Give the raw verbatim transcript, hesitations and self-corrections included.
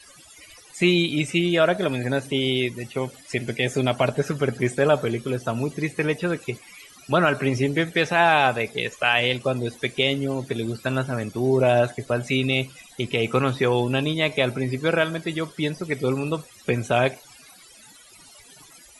Sí, y sí, ahora que lo mencionas, sí, de hecho, siento que es una parte súper triste de la película. Está muy triste el hecho de que, bueno, al principio empieza de que está él cuando es pequeño, que le gustan las aventuras, que fue al cine y que ahí conoció una niña que al principio realmente yo pienso que todo el mundo pensaba